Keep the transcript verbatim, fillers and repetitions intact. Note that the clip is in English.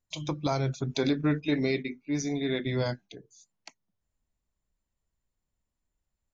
of the planet were deliberately made increasingly radioactive.